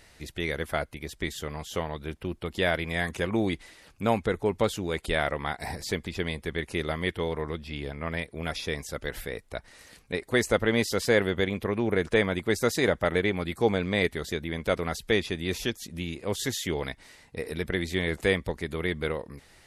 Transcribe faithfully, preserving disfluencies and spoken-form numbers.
di spiegare fatti che spesso non sono del tutto chiari neanche a lui, non per colpa sua è chiaro, ma semplicemente perché la meteorologia non è una scienza perfetta. E questa premessa serve per introdurre il tema di questa sera. Parleremo di come il meteo sia diventato una specie di, eccez- di ossessione, eh, le previsioni del tempo che dovrebbero